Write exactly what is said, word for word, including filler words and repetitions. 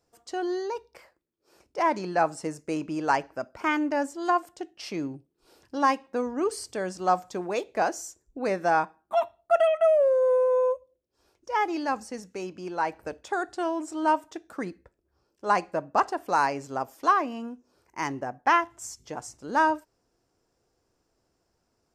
to lick. Daddy loves his baby like the pandas love to chew, like the roosters love to wake us with a cock-a-doodle-doo. Daddy loves his baby like the turtles love to creep, like the butterflies love flying, and the bats just love